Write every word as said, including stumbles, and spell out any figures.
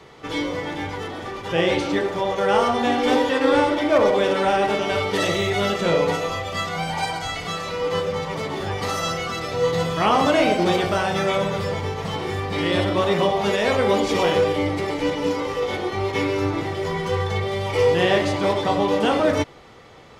Face your corner, arm and left and around you go, with a right and a left and a heel and a toe. Promenade when you find your own. Everybody holding, everyone swaying. Next, a couple number